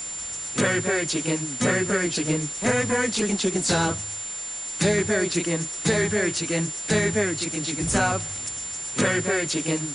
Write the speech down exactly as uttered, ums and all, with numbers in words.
Peri peri chicken, peri peri chicken, peri peri chicken, chicken sub. Peri peri chicken, peri peri chicken, peri peri chicken, chicken sub. Peri peri chicken.